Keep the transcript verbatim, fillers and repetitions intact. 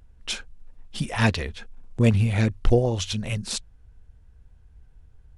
he added when he had paused an instant.